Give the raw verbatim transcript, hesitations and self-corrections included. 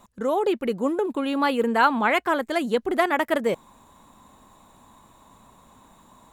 Road இப்படி குண்டும் குழியுமா இருந்தா மழை காலத்துல எப்படி தான் நடக்கறது?